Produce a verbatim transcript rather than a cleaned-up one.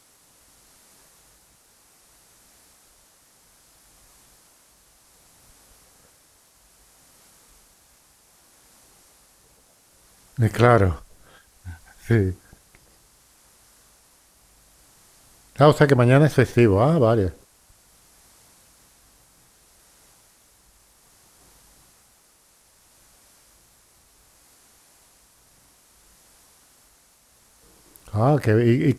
Eh, Claro, sí. Ah, o sea que mañana es festivo. Ah, vale. Ah, que, y, y